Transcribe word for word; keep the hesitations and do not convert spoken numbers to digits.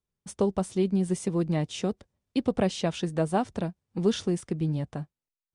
Стол последний за сегодня отчет и, попрощавшись до завтра, вышла из кабинета.